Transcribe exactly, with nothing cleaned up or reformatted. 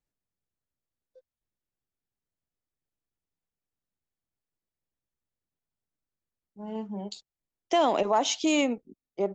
Uhum. Então, eu acho que é,